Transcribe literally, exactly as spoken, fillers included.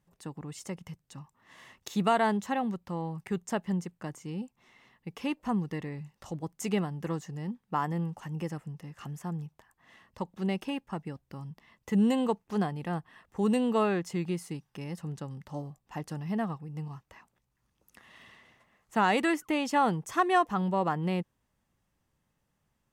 본격적으로 시작이 됐죠. 기발한 촬영부터 교차 편집까지 K-팝 무대를 더 멋지게 만들어주는 많은 관계자분들 감사합니다. 덕분에 K-팝이 어떤 듣는 것뿐 아니라 보는 걸 즐길 수 있게 점점 더 발전을 해나가고 있는 것 같아요. 자, 아이돌 스테이션 참여 방법 안내